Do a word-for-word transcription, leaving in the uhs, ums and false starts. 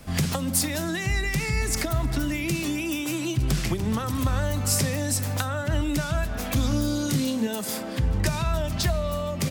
until it is complete. When my mind says I'm not good enough,